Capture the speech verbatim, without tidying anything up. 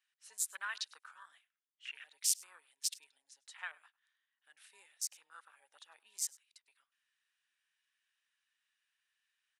Since the night of the crime, she had experienced feelings of terror, and fears came over her that are easily to become.